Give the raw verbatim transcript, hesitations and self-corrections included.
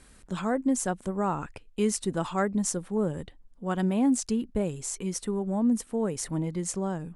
The hardness of the rock is to the hardness of wood what a man's deep bass is to a woman's voice when it is low.